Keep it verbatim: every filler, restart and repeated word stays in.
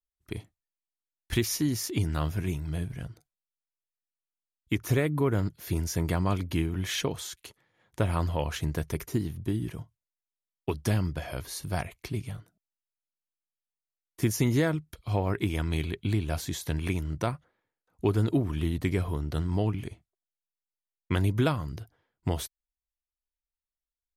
precis innanför ringmuren. I trädgården finns en gammal gul kiosk där han har sin detektivbyrå. Och den behövs verkligen. Till sin hjälp har Emil lilla systern Linda och den olydiga hunden Molly. Men ibland måste